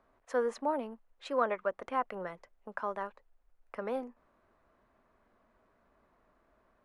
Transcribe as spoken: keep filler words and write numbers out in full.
So this morning, she wondered what the tapping meant and called out, "Come in."